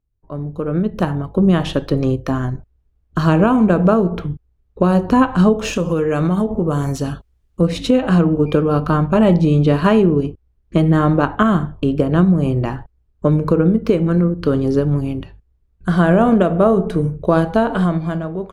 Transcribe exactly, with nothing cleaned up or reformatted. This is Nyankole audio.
omu kilomita makumi ashatu n'etaano. Aha roundabout kwata aho kushohoreramu aho kubanza oshike aha ruguuto rwa Kampala-Jinja highway enamba A igana mwenda omu kilomita emwe n'obutonyeze mwenda. Aha roundabout kwata aha muhana gwo